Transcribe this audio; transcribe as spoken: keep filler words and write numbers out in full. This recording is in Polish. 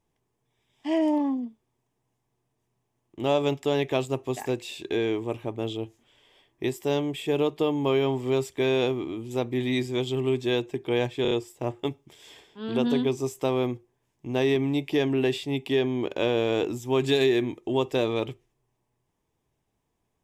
No, ewentualnie każda postać y, w Warhammerze. Jestem sierotą, moją wioskę zabili zwierzę ludzie, tylko ja się ostałem. Mhm. Dlatego zostałem najemnikiem, leśnikiem, e, złodziejem, whatever.